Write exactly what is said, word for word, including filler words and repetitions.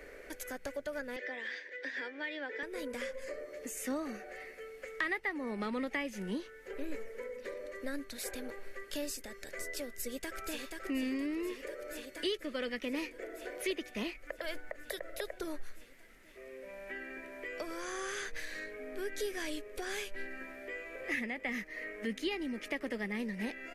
使ったことがないからあんまりわかんないんだ。そう。あなたも魔物退治に？うん。なんとしても剣士だった父を継ぎたくて。うーん。いい心がけね。ついてきて。え、ちょ、ちょっと。うわー、武器がいっぱい。あなた、武器屋にも来たことがないのね。